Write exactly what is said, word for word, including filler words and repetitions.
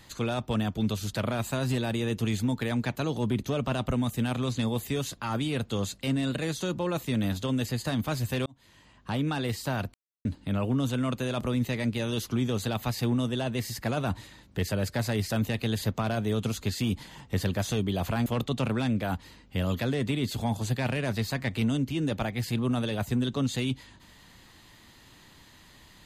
La pone a punto sus terrazas y el área de turismo crea un catálogo virtual para promocionar los negocios abiertos. En el resto de poblaciones donde se está en fase cero hay malestar. En algunos del norte de la provincia que han quedado excluidos de la fase uno de la desescalada, pese a la escasa distancia que les separa de otros que sí. Es el caso de Vilafranca, Forto, Torreblanca. El alcalde de Tirich, Juan José Carreras, destaca que no entiende para qué sirve una delegación del Consell